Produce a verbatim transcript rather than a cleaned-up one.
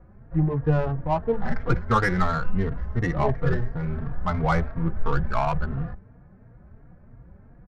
You moved to Boston? I actually started in our New York City office, and my wife moved for a job, and